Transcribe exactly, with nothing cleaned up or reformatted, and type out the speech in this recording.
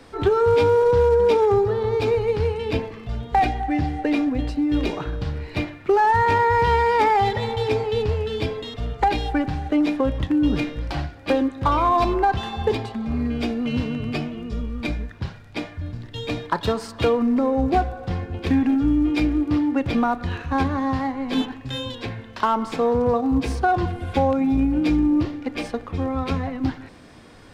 Doing everything with you, planning everything for two, when I'm not with you. I just don't know what to do with my time. I'm so lonesome for you, it's a crime.